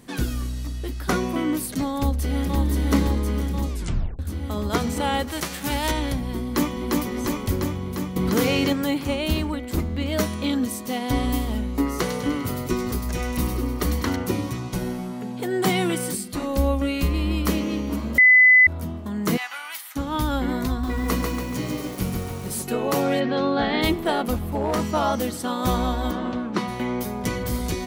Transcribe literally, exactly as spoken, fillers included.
We come from a small town alongside the tracks, played in the hay which were built in the stacks. And there is a story on every farm, the story the length of our forefathers' arms.